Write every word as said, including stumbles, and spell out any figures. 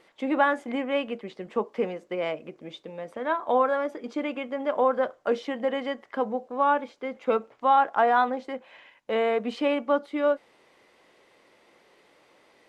Çünkü ben Silivri'ye gitmiştim. Çok temiz diye gitmiştim mesela. Orada mesela içeri girdiğimde orada aşırı derece kabuk var, işte çöp var. Ayağına işte e, bir şey batıyor.